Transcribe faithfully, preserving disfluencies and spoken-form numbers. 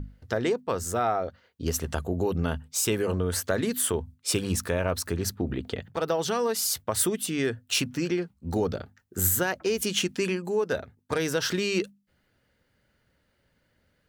Талепа за, если так угодно, северную столицу Сирийской Арабской Республики продолжалась, по сути, четыре года. За эти четыре года произошли